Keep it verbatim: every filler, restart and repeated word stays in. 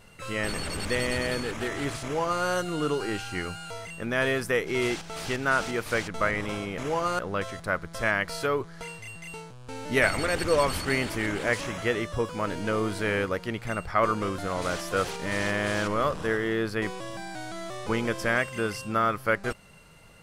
Again, then there is one little issue, and that is that it cannot be affected by any one electric type attacks. So yeah, I'm gonna have to go off screen to actually get a Pokemon that knows uh, like any kind of powder moves and all that stuff. And well, there is a wing attack, does not affect it.